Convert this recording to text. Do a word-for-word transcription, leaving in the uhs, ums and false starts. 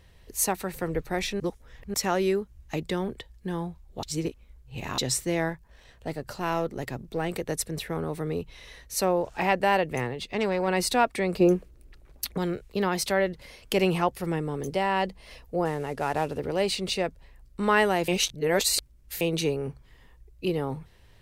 suffer from depression, and tell you, I don't know why. Yeah, just there, like a cloud, like a blanket that's been thrown over me. So I had that advantage. Anyway, when I stopped drinking, when, you know, I started getting help from my mom and dad, when I got out of the relationship, my life is changing, you know,